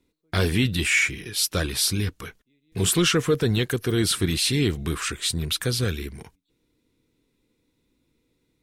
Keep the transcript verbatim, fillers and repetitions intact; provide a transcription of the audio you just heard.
а видящие стали слепы. Услышав это, некоторые из фарисеев, бывших с ним, сказали ему: